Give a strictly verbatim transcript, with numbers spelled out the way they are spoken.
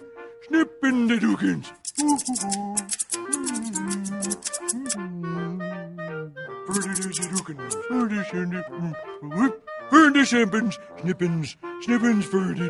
Snippendedoekens. Voor de snippens, snippens, snippens voor de